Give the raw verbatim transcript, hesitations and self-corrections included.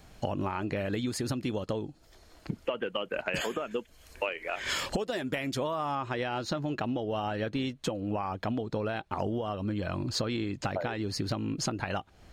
寒冷嘅，你要小心啲都。多謝多謝，係好多人都我而家好多人病咗啊，係啊，傷風感冒啊，有啲仲話感冒到咧嘔啊咁樣樣，所以大家要小心身體啦。